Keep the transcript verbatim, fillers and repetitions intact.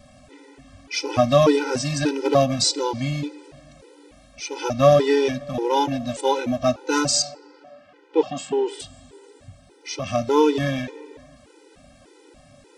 شهدای عزیز انقلاب اسلامی، شهدای دوران دفاع مقدس، به خصوص شهدای